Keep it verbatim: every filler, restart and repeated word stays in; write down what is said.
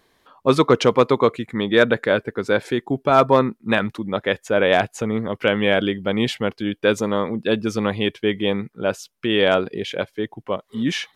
Azok a csapatok, akik még érdekeltek az ef á kupában, nem tudnak egyszerre játszani a Premier League-ben is, mert úgy ezen a, úgy egy azon a hétvégén lesz pé el és ef á kupa is.